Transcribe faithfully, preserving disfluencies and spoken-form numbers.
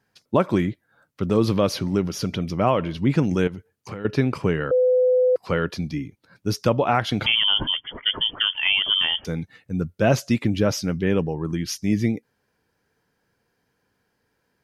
Luckily, for those of us who live with symptoms of allergies, we can live Claritin Clear, Claritin D. This double action and the best decongestant available relieves sneezing